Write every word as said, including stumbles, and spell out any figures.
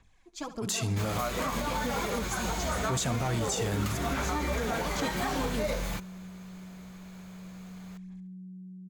我醒了，我想到以前。